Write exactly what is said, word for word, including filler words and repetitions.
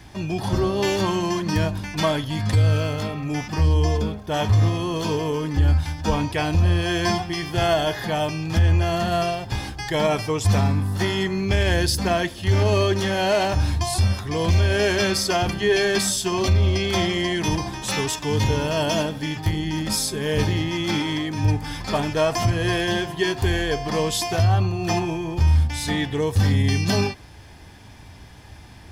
Μου χρόνια, μαγικά μου πρώτα χρόνια, που αν κι αν έλπιδα χαμένα, καθώς θανθήμες στα χιόνια, σαν χλωμές αυγές ονείρου, στο σκοτάδι της ερήμου, πάντα φεύγετε μπροστά μου, σύντροφοι μου.